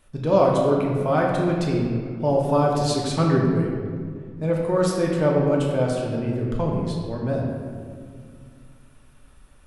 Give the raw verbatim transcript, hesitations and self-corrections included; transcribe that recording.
The dogs work in five to a T, haul five to six hundred weight, and of course they travel much faster than either ponies or men.